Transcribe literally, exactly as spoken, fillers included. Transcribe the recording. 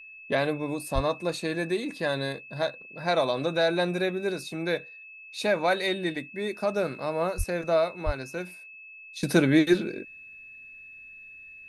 Yani bu, bu sanatla şeyle değil ki, yani her, her alanda değerlendirebiliriz. Şimdi Şevval ellilik bir kadın ama Sevda maalesef çıtır bir